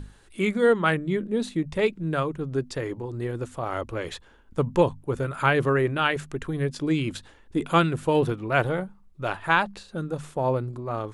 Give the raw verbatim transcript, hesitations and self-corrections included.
Eager minuteness, you take note of the table near the fireplace, the book with an ivory knife between its leaves, the unfolded letter, the hat, and the fallen glove.